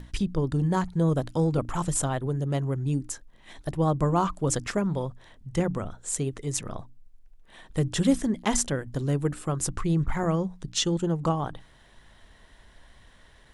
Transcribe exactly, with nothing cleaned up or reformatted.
People do not know that Huldah prophesied when the men were mute, that while Barak was a tremble, Deborah saved Israel. That Judith and Esther delivered from supreme peril the children of God.